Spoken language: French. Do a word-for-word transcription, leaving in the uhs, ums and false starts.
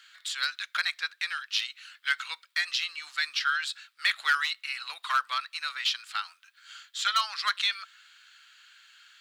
actuel de Connected Energy, le groupe Engie New Ventures, Macquarie et Low Carbon Innovation Fund. Selon Joachim